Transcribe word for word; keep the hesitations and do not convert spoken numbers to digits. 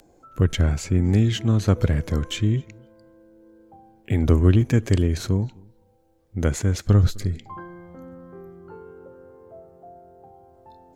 Počasi nežno zaprete oči in dovolite telesu, da se sprosti.